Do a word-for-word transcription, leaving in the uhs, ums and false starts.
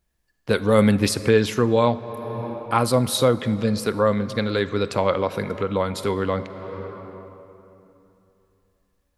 that Roman disappears for a while. As I'm so convinced that Roman's going to leave with a title, I think the Bloodline storyline